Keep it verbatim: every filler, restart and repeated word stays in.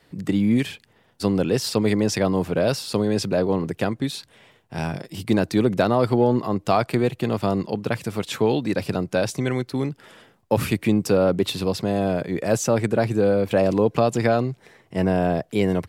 drie uur zonder les. Sommige mensen gaan over huis, sommige mensen blijven gewoon op de campus. Uh, je kunt natuurlijk dan al gewoon aan taken werken of aan opdrachten voor school, die dat je dan thuis niet meer moet doen. Of je kunt uh, een beetje zoals mij uh, je uitstelgedrag de vrije loop laten gaan en uh, één op